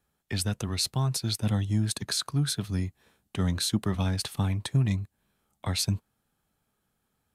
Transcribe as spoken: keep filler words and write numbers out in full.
is that the responses that are used exclusively during supervised fine-tuning are synthetic.